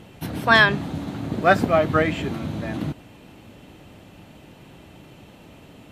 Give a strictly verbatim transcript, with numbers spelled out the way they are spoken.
Flown. Less vibration.